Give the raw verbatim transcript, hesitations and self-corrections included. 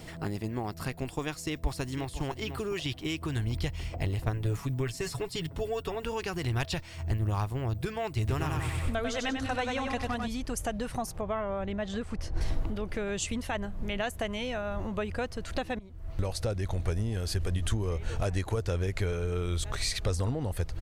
Un événement très controversé pour sa dimension écologique et économique. Les fans de football cesseront-ils pour autant de regarder les matchs? Nous leur avons demandé dans la rue. Bah oui, j'ai même travaillé en quatre-vingt-dix-huit au Stade de France pour voir les matchs de foot. Donc euh, je suis une fan. Mais là, cette année, euh, on boycotte toute la famille. Leur stade et compagnie, c'est pas du tout euh, adéquat avec euh, ce qui se passe dans le monde en fait.